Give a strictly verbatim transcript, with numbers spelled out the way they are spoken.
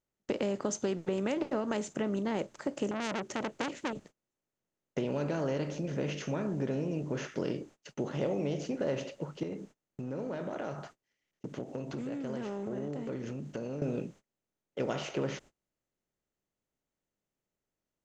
é, cosplay bem melhor, mas pra mim na época aquele Naruto era perfeito. Tem uma galera que investe uma grana em cosplay. Tipo, realmente investe, porque não é barato. Tipo, quando tu vê hum, aquelas não, roupas é juntando, eu acho que eu acho